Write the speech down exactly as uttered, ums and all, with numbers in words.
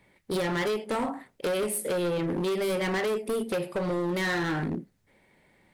Y amaretto es, eh, viene del amaretti, que es como una,